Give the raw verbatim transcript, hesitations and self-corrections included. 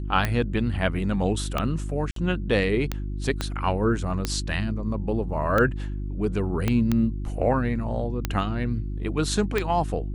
I had been having a most unfortunate day, six hours on a stand on the boulevard, with the rain pouring all the time. It was simply awful.